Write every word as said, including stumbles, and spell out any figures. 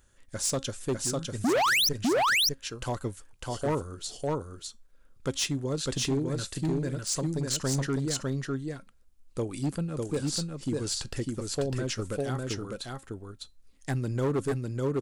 as such a figure, as such a, figure, in such a picture, talk of talk horrors, of horrors. But she was but to she do was in a few to minutes something minutes, stranger something yet. Stranger yet. Though even of Though this, even of he this, was to take the full measure, but afterwards, but afterwards, and the note of and the note of